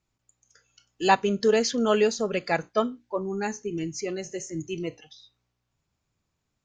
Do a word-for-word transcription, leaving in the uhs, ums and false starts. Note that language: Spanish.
La pintura es un óleo sobre cartón con unas dimensiones de centímetros.